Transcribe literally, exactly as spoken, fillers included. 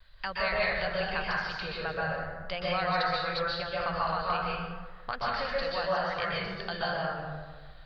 Albert doubly counts to his mother, dang large to young Papa. Monte Cristo was for an instant alone.